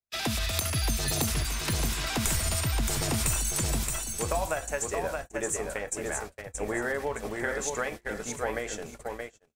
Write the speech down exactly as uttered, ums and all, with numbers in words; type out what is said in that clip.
With all that test data, we did some fancy math, and we were able to compare the strength and deformation